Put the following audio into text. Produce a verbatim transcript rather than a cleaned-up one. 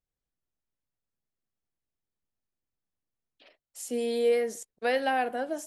Sí, es, pues la verdad es